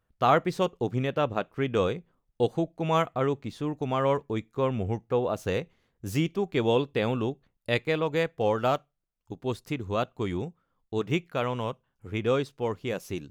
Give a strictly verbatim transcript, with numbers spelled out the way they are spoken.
তাৰ পিছত অভিনেতা ভাতৃদ্বয় অশোক কুমাৰ আৰু কিশোৰ কুমাৰৰ ঐক্যৰ মুহূৰ্তও আছে, যিটো কেৱল তেওঁলোক একেলগে পৰ্দাত উপস্থিত হোৱাতকৈও অধিক কাৰণত হৃদয়স্পৰ্শী আছিল।